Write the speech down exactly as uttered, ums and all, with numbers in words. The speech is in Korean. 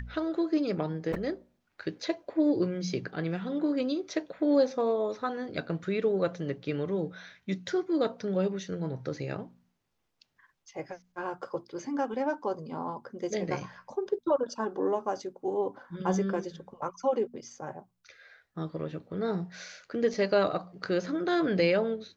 한국인이 만드는 그 체코 음식 아니면 한국인이 체코에서 사는 약간 브이로그 같은 느낌으로 유튜브 같은 거 해보시는 건 어떠세요? 제가 그것도 생각을 해봤거든요. 근데 제가 네네. 컴퓨터를 잘 몰라가지고 아직까지 음, 조금 망설이고 있어요. 아, 그러셨구나. 근데 제가 아- 그 상담 내용